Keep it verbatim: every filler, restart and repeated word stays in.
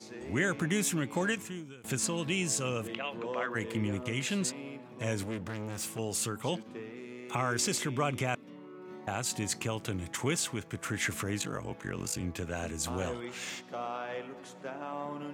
We are produced and recorded through the facilities of Calco Communications as we bring this full circle. Our sister broadcast is Kelton a Twist with Patricia Fraser. I hope you're listening to that as well.